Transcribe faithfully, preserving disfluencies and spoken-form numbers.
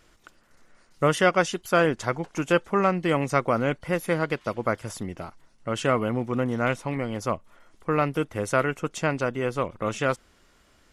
러시아가 십사일 자국 주재 폴란드 영사관을 폐쇄하겠다고 밝혔습니다. 러시아 외무부는 이날 성명에서 폴란드 대사를 초치한 자리에서 러시아